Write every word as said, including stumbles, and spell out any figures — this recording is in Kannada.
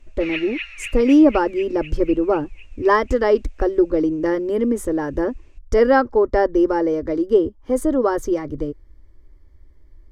ಪಟ್ಟಣವು ಸ್ಥಳೀಯವಾಗಿ ಲಭ್ಯವಿರುವ ಲ್ಯಾಟರೈಟ್ ಕಲ್ಲುಗಳಿಂದ ನಿರ್ಮಿಸಲಾದ ಟೆರ್ರಾಕೋಟಾ ದೇವಾಲಯಗಳಿಗೆ ಹೆಸರುವಾಸಿಯಾಗಿದೆ.